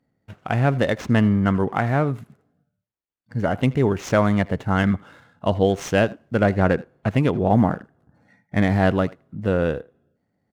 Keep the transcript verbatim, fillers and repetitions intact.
I have the X-Men number. I have, because I think they were selling at the time a whole set that I got at, I think at Walmart. And it had like the